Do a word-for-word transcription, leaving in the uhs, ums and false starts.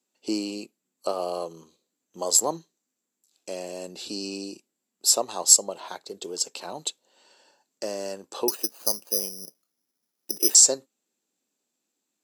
He, um, Muslim, and he, somehow someone hacked into his account and posted something. It sent